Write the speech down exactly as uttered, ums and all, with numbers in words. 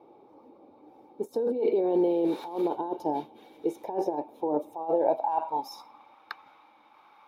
The Soviet-era name Alma-Ata is Kazakh for "Father of Apples".